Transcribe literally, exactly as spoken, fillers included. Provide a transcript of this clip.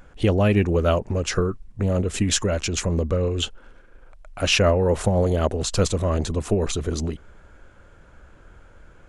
He alighted without much hurt, beyond a few scratches from the bows, a shower of falling apples testifying to the force of his leap.